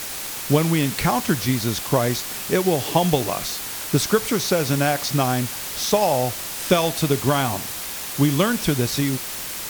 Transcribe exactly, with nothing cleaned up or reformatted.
When we encounter Jesus Christ, it will humble us. The scripture says in Acts nine, Saul fell to the ground. We learn through this he